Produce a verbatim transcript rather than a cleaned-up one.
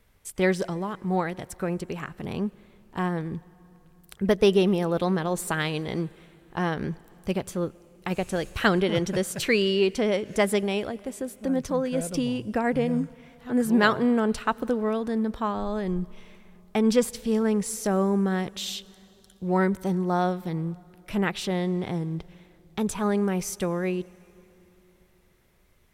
There's a lot more that's going to be happening. Um, but they gave me a little metal sign, and um, they got to, I got to like pound it into this tree to designate like this is the Metolius tea garden yeah. on this cool. mountain on top of the world in Nepal, and and just feeling so much warmth and love and connection, and and telling my story